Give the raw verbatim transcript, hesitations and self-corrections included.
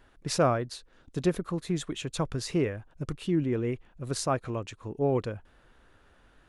Besides, the difficulties which atop us here are peculiarly of a psychological order.